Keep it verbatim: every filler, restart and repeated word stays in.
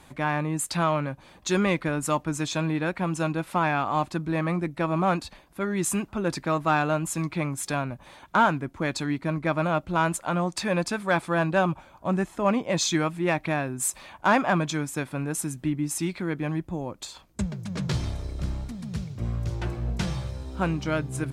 Guyanese town. Jamaica's opposition leader comes under fire after blaming the government for recent political violence in Kingston. And the Puerto Rican governor plans an alternative referendum on the thorny issue of Vieques. I'm Emma Joseph, and this is B B C Caribbean Report. Hundreds of